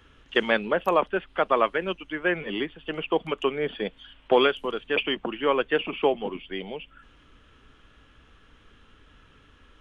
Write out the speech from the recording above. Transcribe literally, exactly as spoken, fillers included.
και μένουν μέσα, αλλά αυτές καταλαβαίνετε ότι δεν είναι λύσεις και εμείς το έχουμε τονίσει πολλές φορές και στο Υπουργείο αλλά και στους όμορους Δήμους.